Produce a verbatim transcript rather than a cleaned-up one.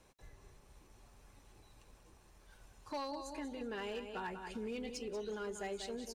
Calls can be made by community organisations